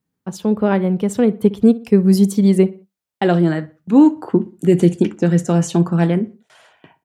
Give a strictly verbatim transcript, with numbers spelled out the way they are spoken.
Corallienne, quelles sont les techniques que vous utilisez? Alors, il y en a beaucoup de techniques de restauration corallienne.